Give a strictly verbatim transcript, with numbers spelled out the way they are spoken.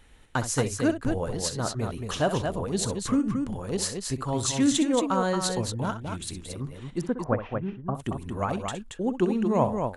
I say good boys, not merely clever boys or prudent boys, because using your eyes or not using them is the question of doing right or doing wrong.